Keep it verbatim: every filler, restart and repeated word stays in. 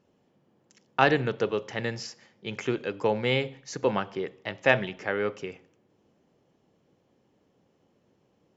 Other notable tenants include a gourmet supermarket and family karaoke.